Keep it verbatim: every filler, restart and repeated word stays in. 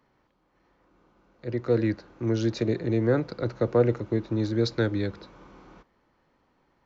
риколит мы жители элемент откопали какой-то неизвестный объект